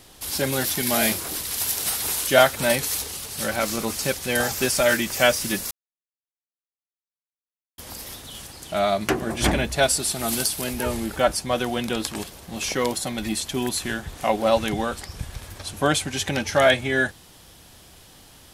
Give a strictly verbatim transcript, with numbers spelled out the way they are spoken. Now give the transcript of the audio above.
Similar to my jackknife, where I have a little tip there. This I already tested it. Um, we're just going to test this one on this window, and we've got some other windows. We'll, we'll show some of these tools here, how well they work. So first we're just going to try here